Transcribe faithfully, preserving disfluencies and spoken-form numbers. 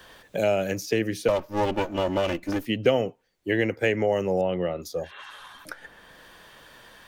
uh, and save yourself a little bit more money. Because if you don't, you're going to pay more in the long run. So.